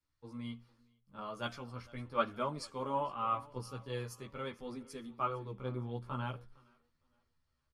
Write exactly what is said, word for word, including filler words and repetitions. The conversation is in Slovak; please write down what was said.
Začal sa šprintovať veľmi skoro a v podstate z tej prvej pozície vypálil dopredu Wout van Aert.